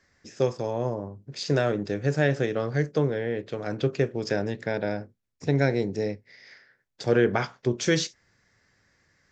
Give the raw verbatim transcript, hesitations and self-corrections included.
있어서 혹시나 이제 회사에서 이런 활동을 좀 안 좋게 보지 않을까라 생각에 이제 저를 막 노출시